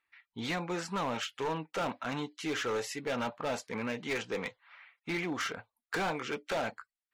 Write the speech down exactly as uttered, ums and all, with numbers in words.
Я бы знала, что он там, а не тешила себя напрасными надеждами. Илюша, как же так?